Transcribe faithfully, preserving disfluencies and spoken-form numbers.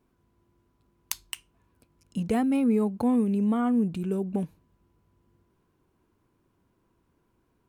Ìdá mẹ́rin ọgọ́rùn-ún ní márùndínlọ́gbọ̀n.